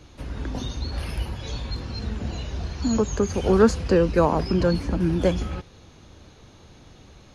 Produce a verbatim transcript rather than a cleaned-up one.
이것도 저 어렸을 때 여기 와본 적 있었는데